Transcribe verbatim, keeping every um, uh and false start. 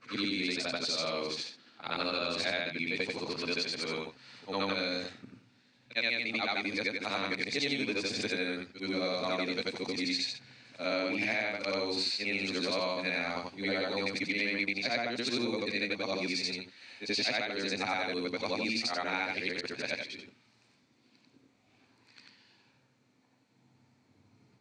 huge expense of another those had to be difficult to listen to. Och continue to listen to them through uh, the difficulties. Uh, we have those issues resolved now. We are going to be bringing these factors to what they are using. These factors and how they will use are not here to protect you.